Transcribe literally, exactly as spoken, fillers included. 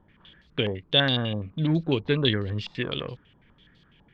对，但如果真的有人写了